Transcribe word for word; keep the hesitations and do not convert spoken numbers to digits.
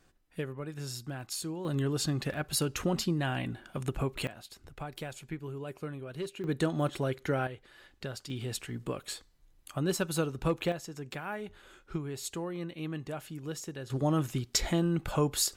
Hey everybody, this is Matt Sewell, and you're listening to episode twenty-nine of the Popecast, the podcast for people who like learning about history but don't much like dry, dusty history books. On this episode of the Popecast is a guy who historian Eamon Duffy listed as one of the ten popes